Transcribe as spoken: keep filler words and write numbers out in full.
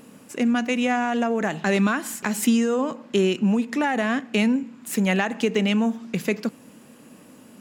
en materia laboral. Además, ha sido eh, muy clara en señalar que tenemos efectos